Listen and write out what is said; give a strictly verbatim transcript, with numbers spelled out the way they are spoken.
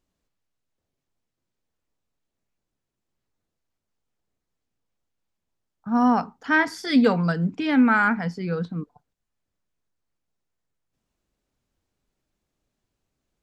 哦，它是有门店吗？还是有什么？